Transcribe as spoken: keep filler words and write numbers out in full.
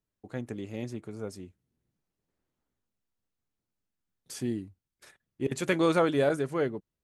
poca inteligencia y cosas así. Sí. Y de hecho tengo dos habilidades de fuego.